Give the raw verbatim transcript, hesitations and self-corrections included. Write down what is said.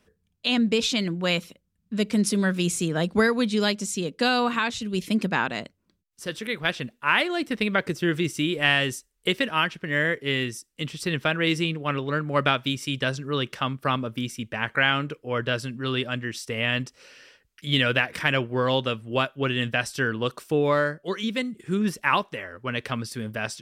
ambition with the consumer V C? Like, where would you like to see it go? How should we think about it? Such a great question. I like to think about consumer V C as if an entrepreneur is interested in fundraising, want to learn more about V C, doesn't really come from a V C background or doesn't really understand, you know, that kind of world of what would an investor look for, or even who's out there when it comes to investors.